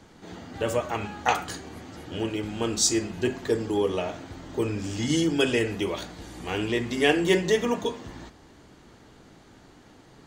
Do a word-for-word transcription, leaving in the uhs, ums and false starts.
dafa am àq mu ni man seen dëkkandoo laa kon lii ma leen di wax maa ngi leen di ñaan ngeen déglu ko